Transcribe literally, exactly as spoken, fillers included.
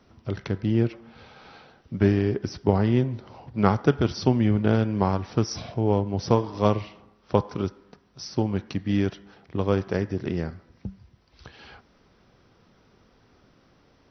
الكبير بأسبوعين، وبنعتبر صوم يونان مع الفصح هو مصغر فترة الصوم الكبير لغاية عيد الأيام.